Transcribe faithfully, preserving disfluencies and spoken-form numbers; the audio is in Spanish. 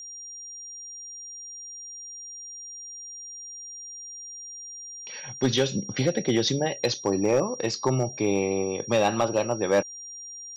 Pues yo, fíjate que yo sí me spoileo, es como que me dan más ganas de ver.